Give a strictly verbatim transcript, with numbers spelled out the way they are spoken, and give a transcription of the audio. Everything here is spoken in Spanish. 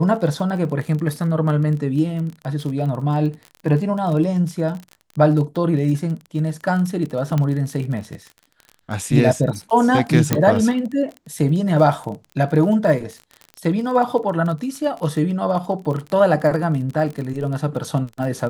Una persona que, por ejemplo, está normalmente bien, hace su vida normal, pero tiene una dolencia, va al doctor y le dicen, tienes cáncer y te vas a morir en seis meses. Así Y la es, persona sé que eso pasa. literalmente se viene abajo. La pregunta es, ¿se vino abajo por la noticia o se vino abajo por toda la carga mental que le dieron a esa persona de saber